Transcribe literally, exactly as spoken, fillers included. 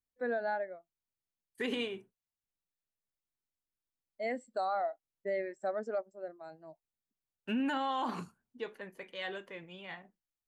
Pelo largo. Sí. Es Star, de Star versus la Fuerza del Mal, no. No, yo pensé que ya lo tenía.